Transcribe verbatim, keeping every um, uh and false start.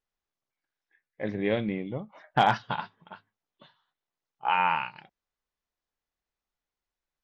El río Nilo. Ah,